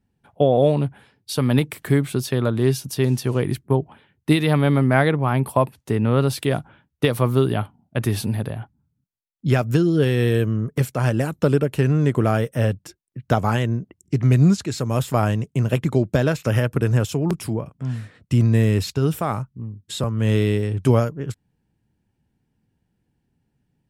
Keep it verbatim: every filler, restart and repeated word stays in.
over årene, som man ikke kan købe sig til eller læse sig til en teoretisk bog. Det er det her med, at man mærker det på egen krop. Det er noget, der sker. Derfor ved jeg, at det er sådan her, det er. Jeg ved, øh, efter at have lært dig lidt at kende, Nikolaj, at der var en, et menneske, som også var en, en rigtig god ballast at have på den her solotur. Mm. Din øh, stedfar, mm. som øh, du har...